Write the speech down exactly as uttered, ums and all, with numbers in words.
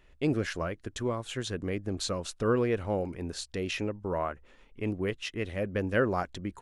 English-like, the two officers had made themselves thoroughly at home in the station abroad, in which it had been their lot to be